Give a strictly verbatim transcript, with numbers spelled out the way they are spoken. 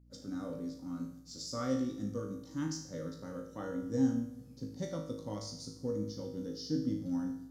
externalities on society and burden taxpayers by requiring them to pick up the cost of supporting children that should be born